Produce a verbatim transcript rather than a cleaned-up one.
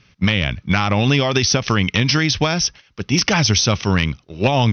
man, not only are they suffering injuries, Wes, but these guys are suffering long